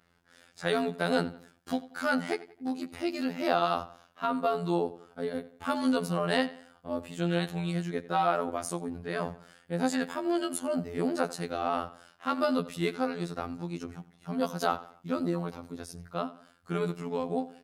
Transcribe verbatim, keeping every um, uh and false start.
자유한국당은 북한 핵무기 폐기를 해야 한반도 판문점 선언에 어, 비준을 동의해주겠다라고 맞서고 있는데요. 예, 사실 판문점 선언 내용 자체가 한반도 비핵화를 위해서 남북이 좀 협, 협력하자 이런 내용을 담고 있지 않습니까? 그럼에도 불구하고